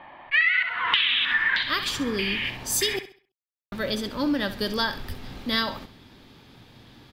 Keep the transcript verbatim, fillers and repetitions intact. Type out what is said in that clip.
Actually, seeing is an omen of good luck. Now,